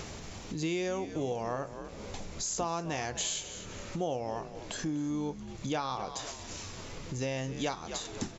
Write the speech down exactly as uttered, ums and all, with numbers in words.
There were so much more to yacht than yacht.